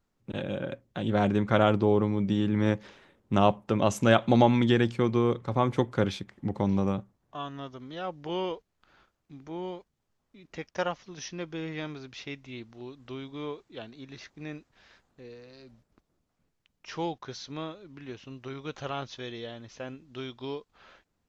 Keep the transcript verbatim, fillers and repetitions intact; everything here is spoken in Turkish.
Ee, verdiğim karar doğru mu değil mi? Ne yaptım? Aslında yapmamam mı gerekiyordu? Kafam çok karışık bu konuda da. Anladım. Ya bu bu tek taraflı düşünebileceğimiz bir şey değil. Bu duygu, yani ilişkinin eee, çoğu kısmı biliyorsun duygu transferi, yani sen duygu